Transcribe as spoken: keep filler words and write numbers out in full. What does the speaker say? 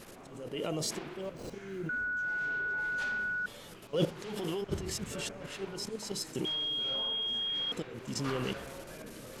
A nastoupila si... Ale potom po dvou letech si přišla všeobecnou sestru. To je ty změny.